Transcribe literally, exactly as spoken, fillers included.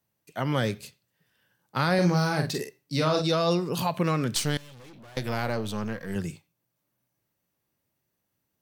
I'm like, I'm hot. Y'all, y'all hopping on the train. Late by glad I was on it early.